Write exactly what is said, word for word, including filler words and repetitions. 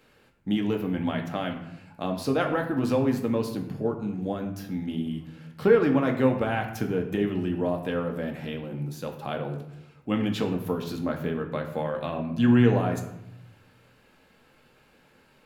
me live them in my time. Um, so that record was always the most important one to me. Clearly, when I go back to the David Lee Roth era, Van Halen, the self-titled, Women and Children First is my favorite by far. Um, you realize